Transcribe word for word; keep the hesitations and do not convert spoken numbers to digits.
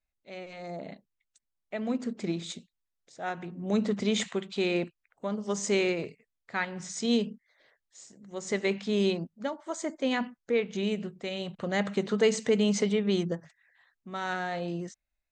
é, é muito triste, sabe? Muito triste porque quando você cai em si, s- você vê que, não que você tenha perdido tempo, né? Porque tudo é experiência de vida, mas